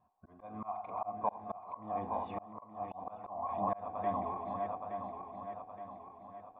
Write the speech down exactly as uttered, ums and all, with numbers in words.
Le Danemark remporte sa première édition en battant en finale le pays hôte.